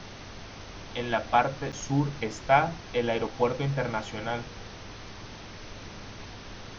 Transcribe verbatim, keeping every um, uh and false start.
En la parte sur está el Aeropuerto Internacional.